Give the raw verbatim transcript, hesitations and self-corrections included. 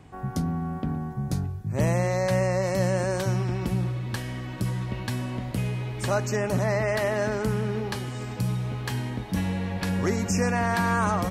Hands, touching hands, reaching out.